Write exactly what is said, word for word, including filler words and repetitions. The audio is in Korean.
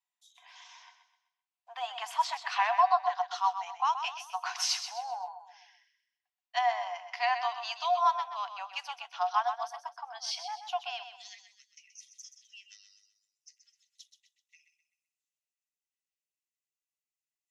근데 이게 사실 갈 만한 데가 다 외곽에 있어가지고 네, 그래도 이동하는 거 여기저기 다 가는 거 생각하면 시내 쪽이